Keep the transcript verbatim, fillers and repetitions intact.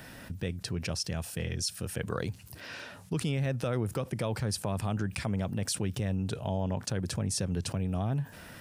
begged to adjust our fares for February. Looking ahead, though, we've got the Gold Coast five hundred coming up next weekend on October twenty-seventh to twenty-ninth.